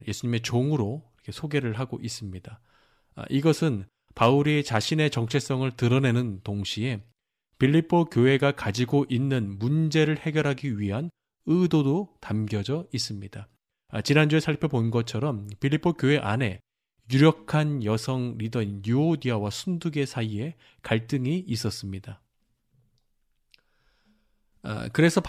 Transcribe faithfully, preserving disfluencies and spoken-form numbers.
예수님의 종으로 이렇게 소개를 하고 있습니다. 이것은 바울이 자신의 정체성을 드러내는 동시에 빌립보 교회가 가지고 있는 문제를 해결하기 위한 의도도 담겨져 있습니다. 지난주에 살펴본 것처럼 빌립보 교회 안에 유력한 여성 리더인 유오디아와 순두계 사이에 갈등이 있었습니다. 그래서